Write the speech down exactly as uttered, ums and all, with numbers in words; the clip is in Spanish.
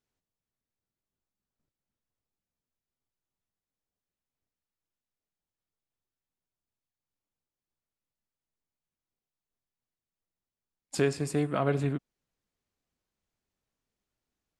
Sí, sí, sí, a ver si